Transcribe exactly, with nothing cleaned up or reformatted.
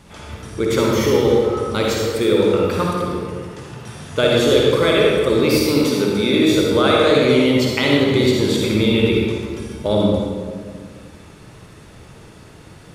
which I'm sure makes them feel uncomfortable. They deserve credit for listening to the views of labour unions and the business community on